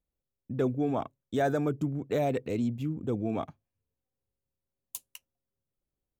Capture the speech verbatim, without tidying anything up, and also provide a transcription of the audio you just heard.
da goma ya zama dubu ɗaya da ɗari biyu da goma.